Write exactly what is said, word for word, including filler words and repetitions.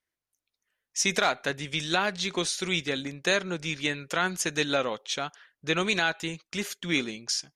Si tratta di villaggi costruiti all'interno di rientranze della roccia, denominati cliff dwellings.